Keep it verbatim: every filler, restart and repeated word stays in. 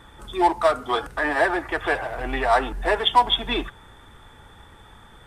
يلقى الدواء، يعني هذا الكفاءة اللي عين هذا شنو باش يضيف؟